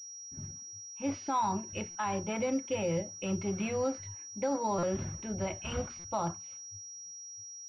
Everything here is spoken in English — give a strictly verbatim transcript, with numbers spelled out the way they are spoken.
His song "If I Didn't Care" introduced the world to the Ink Spots.